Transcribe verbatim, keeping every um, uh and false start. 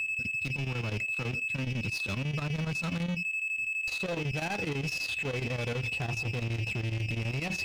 people were like turned into stone by him or something? So that is straight out of Castlevania three, the N E S